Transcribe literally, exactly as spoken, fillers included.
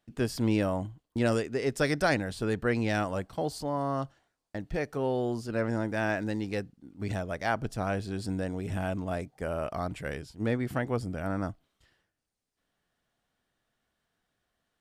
this meal, you know, they, they, it's like a diner. So they bring you out like coleslaw and pickles and everything like that. And then you get, we had like appetizers, and then we had like uh, entrees. Maybe Frank wasn't there. I don't know.